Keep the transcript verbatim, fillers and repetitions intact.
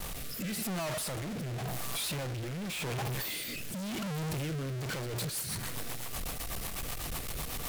Истина абсолютная, всеобъемлющая и не требует доказательств.